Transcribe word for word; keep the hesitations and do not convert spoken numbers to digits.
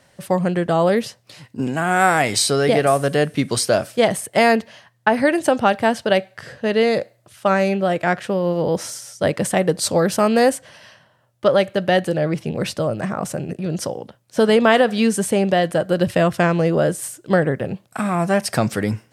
four hundred dollars. Nice. So they yes. get all the dead people stuff. Yes. And I heard in some podcasts, but I couldn't find like actual like a cited source on this. But like the beds and everything were still in the house and even sold. So they might have used the same beds that the DeFeo family was murdered in. Oh, that's comforting.